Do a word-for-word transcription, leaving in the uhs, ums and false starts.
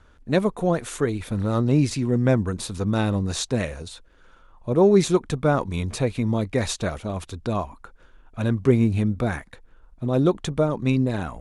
Never quite free from an uneasy remembrance of the man on the stairs, I'd always looked about me in taking my guest out after dark, and then bringing him back, and I looked about me now,